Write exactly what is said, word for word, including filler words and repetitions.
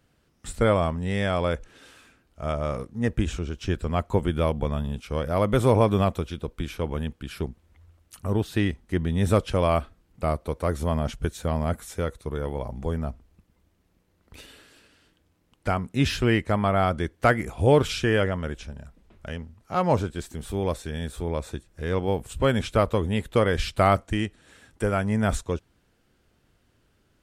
strelám nie, ale uh, nepíšu, že či je to na COVID alebo na niečo. Ale bez ohľadu na to, či to píšu alebo nepíšu. Rusi, keby nezačala táto tzv. Špeciálna akcia, ktorú ja volám vojna, tam išli kamarády tak horšie, jak Američania. Hej. A môžete s tým súhlasiť, nesúhlasiť. Hej, lebo v Spojených štátoch niektoré štáty teda nenaskočili